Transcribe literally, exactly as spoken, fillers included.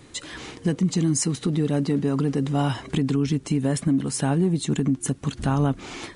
Zatim će nam se u studiju Radio Beograda dva pridružiti Vesna Milosavljević, urednica portala